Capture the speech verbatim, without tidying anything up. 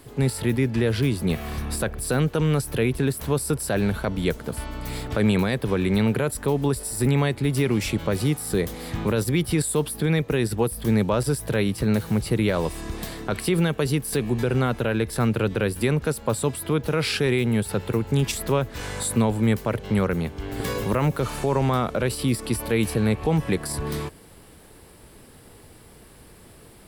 среды для жизни с акцентом на строительство социальных объектов. Помимо этого, Ленинградская область занимает лидирующие позиции в развитии собственной производственной базы строительных материалов. Активная позиция губернатора Александра Дрозденко способствует расширению сотрудничества с новыми партнерами. В рамках форума «Российский строительный комплекс»